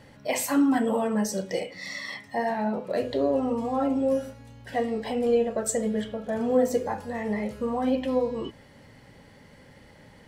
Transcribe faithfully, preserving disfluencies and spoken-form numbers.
এছাম মানুহৰ মাজতে এইটো মই মোৰ ফ্যামিলিৰ লগত সেলিব্ৰেট কৰিব পাৰো মোৰ আজি পাৰ্টনাৰ নাই মই সেইটো